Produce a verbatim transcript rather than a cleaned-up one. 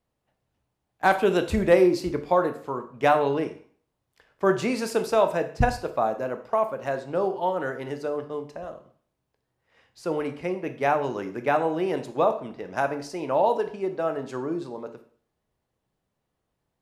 After the two days, he departed for Galilee. For Jesus himself had testified that a prophet has no honor in his own hometown. So when he came to Galilee, the Galileans welcomed him, having seen all that he had done in Jerusalem at the